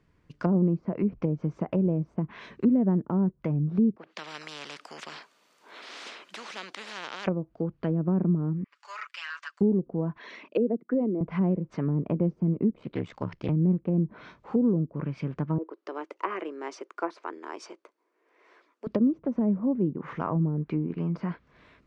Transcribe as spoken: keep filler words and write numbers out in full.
Kauniissa yhteisessä eleessä ylevän aatteen liikuttava mielikuva. Juhlan pyhää arvokkuutta ja varmaa korkealta kulkua eivät kyenneet häiritsemään edes sen yksityiskohtien melkein hullunkurisilta vaikuttavat äärimmäiset kasvannaiset. Mutta mistä sai hovijuhla oman tyylinsä?